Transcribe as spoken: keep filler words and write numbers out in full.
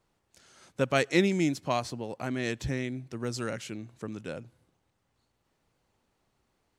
that by any means possible I may attain the resurrection from the dead."